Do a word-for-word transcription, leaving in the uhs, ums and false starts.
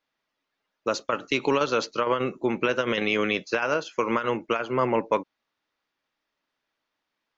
Les partícules es troben completament ionitzades formant un plasma molt poc dense.